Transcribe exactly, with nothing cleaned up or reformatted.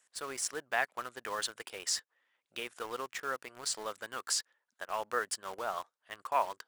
So he slid back one of the doors of the case, gave the little chirruping whistle of the Knooks that all birds know well, and called,